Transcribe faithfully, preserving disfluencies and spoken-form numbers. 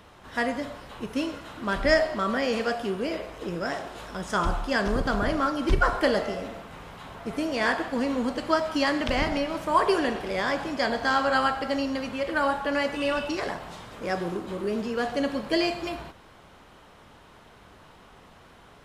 හරිද? ඉතින් මට මම ඒවා කිව්වේ ඒවා සාක්ෂි අනුව තමයි මම ඉදිරිපත් කරලා තියෙන්නේ. ඉතින් එයාට කොහේ මොහොතකවත් කියන්න බෑ මේව ෆ්‍රොඩියුලන්ට් කියලා. එයා ඉතින් ජනතාව රවට්ටගෙන ඉන්න විදියට රවට්ටනවා ඇති මේවා කියලා. එයා බොරුවෙන් ජීවත් වෙන පුද්ගලයෙක් නේ.